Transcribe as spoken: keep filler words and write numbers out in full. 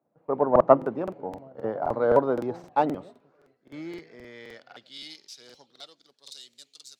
fue por bastante tiempo, eh, alrededor de diez años. Y eh, aquí se dejó claro que los procedimientos que se